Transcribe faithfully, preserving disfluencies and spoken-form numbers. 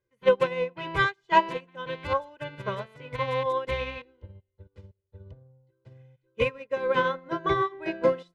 is the way we brush our teeth on a cold and frosty morning. Here we go round the mall, we push